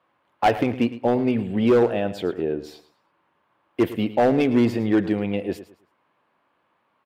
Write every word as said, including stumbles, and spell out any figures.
I think the only real answer is, if the only reason you're doing it is